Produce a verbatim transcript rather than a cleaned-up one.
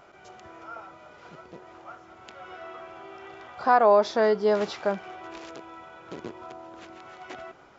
хорошая девочка